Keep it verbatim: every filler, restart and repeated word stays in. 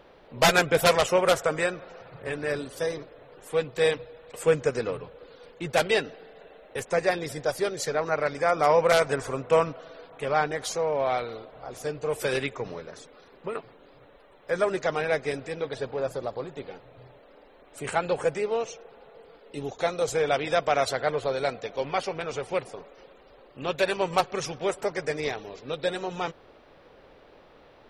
Van a empezar las obras también en el C E I Fuente, Fuente del Oro. Y también está ya en licitación y será una realidad la obra del frontón que va anexo al, al centro Federico Muelas. Bueno, es la única manera que entiendo que se puede hacer la política, fijando objetivos y buscándose la vida para sacarlos adelante, con más o menos esfuerzo. No tenemos más presupuesto que teníamos, no tenemos más